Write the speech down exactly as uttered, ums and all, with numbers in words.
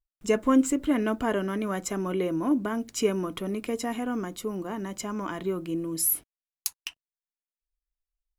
Japuonj Cyprian noparonwa ni wacham olemo bang' chiemo to nikech ahero machunga nachamo ariyo gi nus.